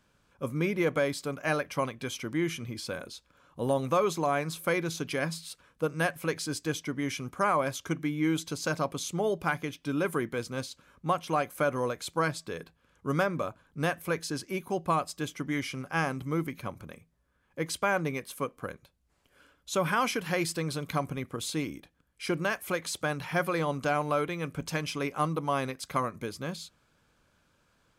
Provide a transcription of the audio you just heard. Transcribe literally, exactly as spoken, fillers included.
of media-based and electronic distribution, he says. Along those lines, Fader suggests that Netflix's distribution prowess could be used to set up a small package delivery business, much like Federal Express did. Remember, Netflix is equal parts distribution and movie company, expanding its footprint. So how should Hastings and company proceed? Should Netflix spend heavily on downloading and potentially undermine its current business?